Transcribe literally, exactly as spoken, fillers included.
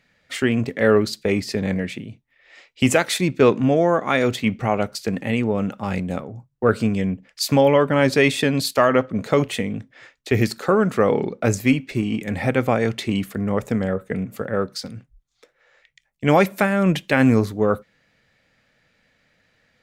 to aerospace and energy. He's actually built more IoT products than anyone I know, working in small organizations, startup and coaching, to his current role as V P and head of IoT for North American for Ericsson. You know, I found Daniel's work